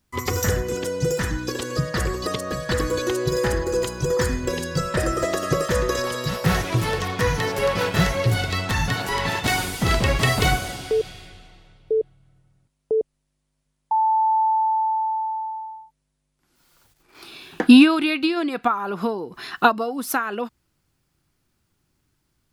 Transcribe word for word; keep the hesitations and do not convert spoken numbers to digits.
यो radio Nepal हो। अब उसालो